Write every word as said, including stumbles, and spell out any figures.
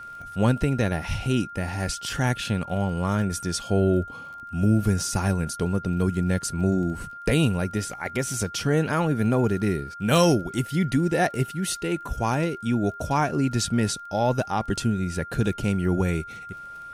One thing that I hate that has traction online is this whole move in silence. Don't let them know your next move thing. Like this, I guess it's a trend. I don't even know what it is. No, if you do that, if you stay quiet, you will quietly dismiss all the opportunities that could have came your way.